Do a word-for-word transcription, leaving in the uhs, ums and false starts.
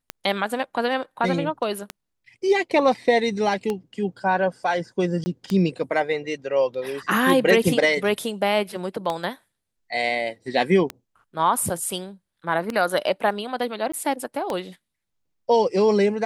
É mais a me- quase a, me- quase a mesma Sim. coisa. E aquela série de lá que o, que o cara faz coisa de química pra vender droga? Eu esqueci o Ai, Breaking Breaking, Bad. Breaking Bad, muito bom, né? É, você já viu? Nossa, sim, maravilhosa. É pra mim uma das melhores séries até hoje. Oh, eu lembro